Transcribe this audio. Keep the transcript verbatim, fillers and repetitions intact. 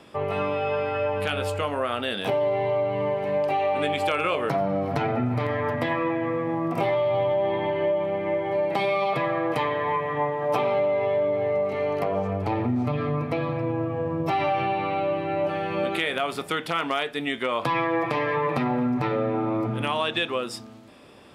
kind of strum around in it, and then you start it over. Okay, that was the third time, right? Then you go, and all I did was